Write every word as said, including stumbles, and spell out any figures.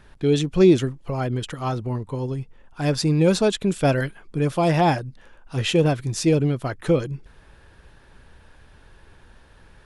"Do as you please," replied Mister Osborne coldly. "I have seen no such Confederate, but if I had, I should have concealed him if I could."